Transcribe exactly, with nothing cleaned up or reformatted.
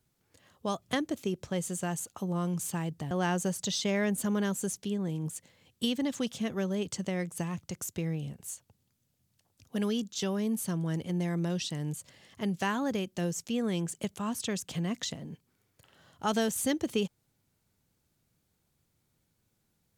while empathy places us alongside them. It allows us to share in someone else's feelings, even if we can't relate to their exact experience. When we join someone in their emotions and validate those feelings, it fosters connection. Although sympathy